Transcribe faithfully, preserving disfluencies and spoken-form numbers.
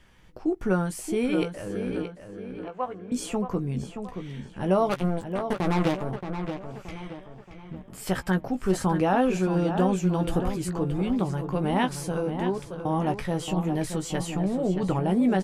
Couple, c'est euh, euh, avoir une mission commune. Alors, alors certains couples s'engagent dans une entreprise commune, dans un commerce, d'autres dans la création d'une association ou dans l'animation